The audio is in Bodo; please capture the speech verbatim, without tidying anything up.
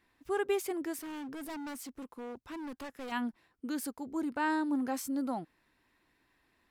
बेफोर बेसेन गोसा गोजाम मासिफोरखौ फान्नो थाखाय आं गोसोखौ बोरैबा मोनगासिनो दं।